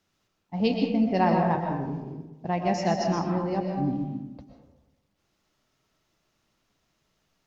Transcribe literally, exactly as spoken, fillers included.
I hate to think that I would have to leave, but I guess that's not really up to me.